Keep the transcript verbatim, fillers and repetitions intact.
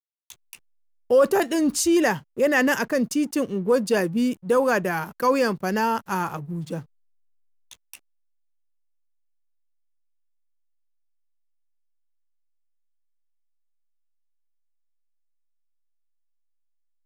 Otal ɗin Cila yana nan a kan titin Unguwar Jabi daura da ƙauyen Fana a Abuja.